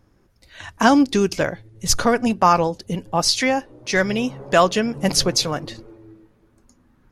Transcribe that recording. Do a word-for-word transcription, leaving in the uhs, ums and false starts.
Almdudler is currently bottled in Austria, Germany, Belgium and Switzerland.